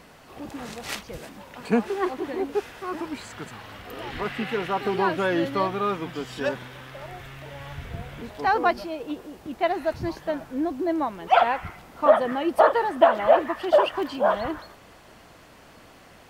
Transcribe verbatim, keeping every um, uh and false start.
Czy? No to by wszystko co. Właściciel zaczął dobrze iść, to od razu przez się... To właśnie i, i teraz zaczyna się ten nudny moment, tak? Chodzę, no i co teraz dalej? Bo przecież już chodzimy.